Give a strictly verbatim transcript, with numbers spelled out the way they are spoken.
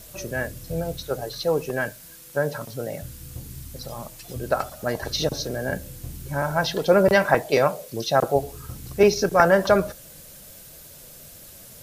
주는 생명치도 다시 채워주는 그런 장소네요. 그래서 모두 다 많이 다치셨으면은 하시고, 저는 그냥 갈게요. 무시하고, 스페이스바는 점프